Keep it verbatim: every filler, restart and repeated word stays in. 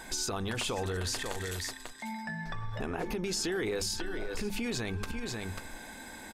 on your shoulders. Shoulders. And that can be serious, serious, confusing, confusing.